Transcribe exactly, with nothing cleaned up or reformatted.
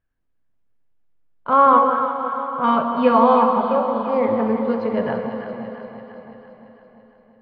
哦哦，有好多福建人他们做这个的。